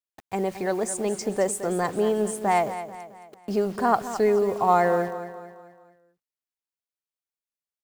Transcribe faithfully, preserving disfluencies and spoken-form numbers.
And if you're listening to this, then that means that you got through our